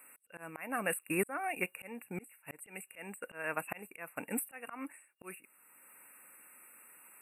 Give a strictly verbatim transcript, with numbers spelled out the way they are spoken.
Äh, mein Name ist Gesa. Ihr kennt mich, falls ihr mich kennt, äh, wahrscheinlich eher von Instagram, wo ich